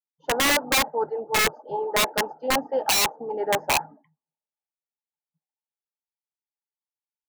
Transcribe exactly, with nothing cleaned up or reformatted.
Shamal by fourteen votes in the constituency of Minnesota.